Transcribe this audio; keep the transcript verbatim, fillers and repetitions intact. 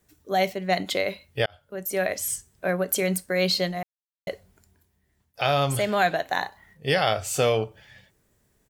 life adventure. Yeah. What's yours? Or what's your inspiration? Or um, say more about that. Yeah. So